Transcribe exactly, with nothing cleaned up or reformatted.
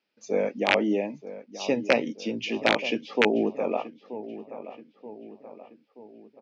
则谣言现在已经知道是错误的了。